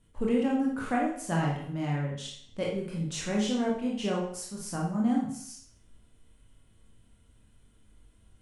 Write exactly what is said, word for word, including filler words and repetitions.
Put it on the credit side of marriage that you can treasure up your jokes for someone else.